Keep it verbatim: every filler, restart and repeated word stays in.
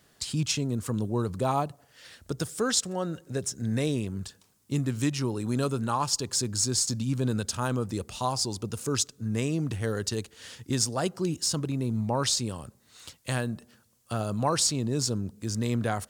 teaching and from the Word of God. But the first one that's named individually, we know the Gnostics existed even in the time of the apostles, but the first named heretic is likely somebody named Marcion. And uh, Marcionism is named after